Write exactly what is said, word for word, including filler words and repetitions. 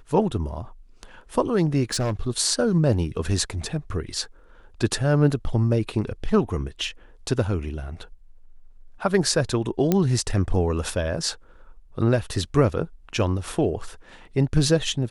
Voldemar, following the example of so many of his contemporaries, determined upon making a pilgrimage to the Holy Land. Having settled all his temporal affairs, and left his brother, John the Fourth, in possession of